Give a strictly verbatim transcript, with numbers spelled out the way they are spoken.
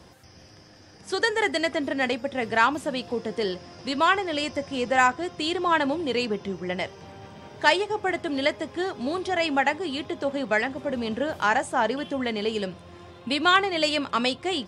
சுதந்திர தினத்தன்று நடைபெற்ற கிராம சபை கூட்டத்தில் விமான நிலையத்துக்கு எதிராக தீர்மானமும் நிறைவேற்றியுள்ளனர். கையகப்படுத்தும் நிலத்துக்கு மூன்றரை மடங்கு ஈட்டுத்தொகை வழங்கப்படும் என்று அரசு அறிவித்துள்ள நிலையிலும் விமான நிலையம் அமைக்க